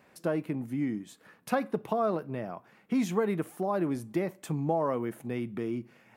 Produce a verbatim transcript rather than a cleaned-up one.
mistaken views. Take the pilot now. He's ready to fly to his death tomorrow if need be,